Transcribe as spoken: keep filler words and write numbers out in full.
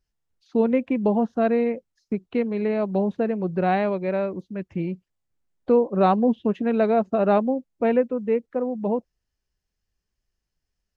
सोने की बहुत सारे सिक्के मिले और बहुत सारी मुद्राएं वगैरह उसमें थी। तो रामू सोचने लगा, रामू पहले तो देखकर वो बहुत